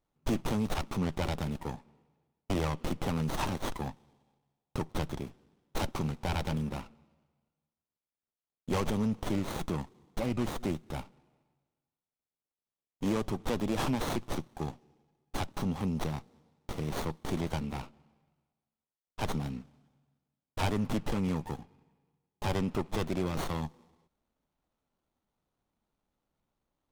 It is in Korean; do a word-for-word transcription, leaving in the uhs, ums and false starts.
비평이 작품을 따라다니고 이어 비평은 사라지고 독자들이 작품을 따라다닌다. 여정은 길 수도 짧을 수도 있다. 이어 독자들이 하나씩 죽고 작품 혼자 계속 길을 간다. 하지만 다른 비평이 오고 다른 독자들이 와서